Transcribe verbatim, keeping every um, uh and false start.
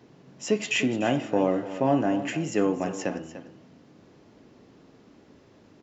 six three nine four four nine three Zero one seven.